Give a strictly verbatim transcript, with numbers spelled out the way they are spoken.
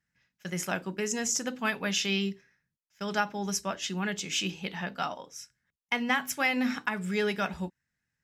for this local business to the point where she filled up all the spots she wanted to. She hit her goals. And that's when I really got hooked.